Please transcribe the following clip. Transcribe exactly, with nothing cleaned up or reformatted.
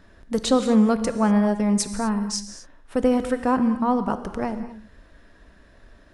The children looked at one another in surprise, for they had forgotten all about the bread.